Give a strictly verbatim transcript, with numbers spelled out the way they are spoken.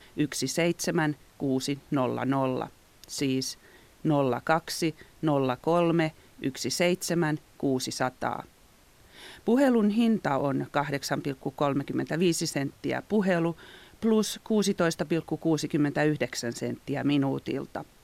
yksi seitsemän kuusi nolla nolla, siis nolla kaksi nolla kolme yksi seitsemän kuusi nolla nolla. Puhelun hinta on kahdeksan pilkku kolmekymmentäviisi senttiä puhelu plus kuusitoista pilkku kuusikymmentäyhdeksän senttiä minuutilta.